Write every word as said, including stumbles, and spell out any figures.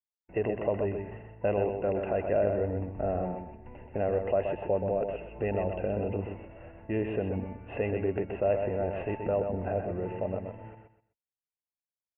It'll probably, that'll, that'll take over and um, you know, replace the quad bikes, be an alternative use and seem to be a bit safer, you know, seat belt and have a roof on it.